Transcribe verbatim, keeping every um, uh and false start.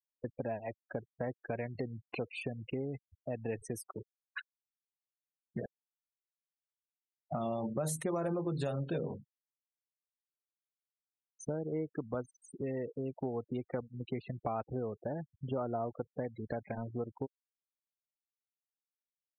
Track करता है current instruction के एड्रेसेस को। आ, बस के बारे में कुछ जानते हो? सर एक बस एक वो होती है कम्युनिकेशन पाथवे होता है जो अलाउ करता है डेटा ट्रांसफर को